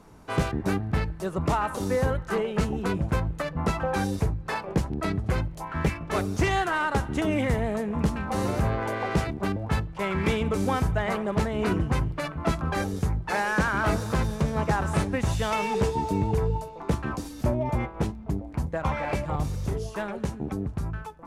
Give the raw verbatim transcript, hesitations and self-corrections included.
is a possibility, but ten out of ten can't mean but one thing to me. um, I got a suspicion that I got competition.